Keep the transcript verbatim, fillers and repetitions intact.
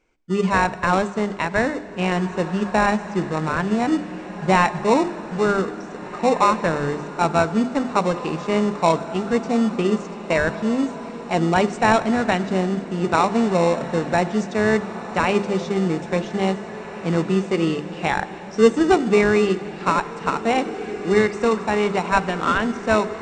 We have Allison Evert and Savitha Subramaniam that both were co-authors of a recent publication called Incretin-Based Therapies and Lifestyle Interventions, the Evolving Role of the Registered Dietitian Nutritionist in Obesity Care. So this is a very hot topic. We're so excited to have them on. So